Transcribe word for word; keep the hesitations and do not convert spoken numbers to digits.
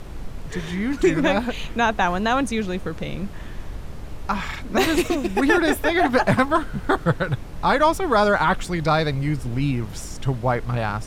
Did you do that? Not that one. That one's usually for peeing. Uh, that is the weirdest thing I've ever heard. I'd also rather actually die than use leaves to wipe my ass.